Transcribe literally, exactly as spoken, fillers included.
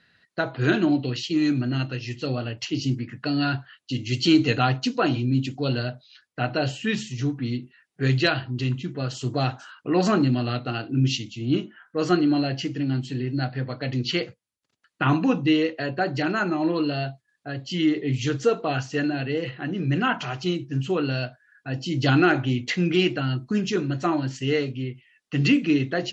다 변농도 신문나다 주저와라 티진비 강아 지주진대다 기반 이미지고라 다다 스위스 주비 베자 젠투바 수바 로산니말라다 음시지 로산니말라 치트링한 실리나 페바카딩체 담부데 다 자나나로라 지 주저바 세나레 아니 메나 자진 등소라 지 자나기 튕게다 군주 마장와세기 든지게 다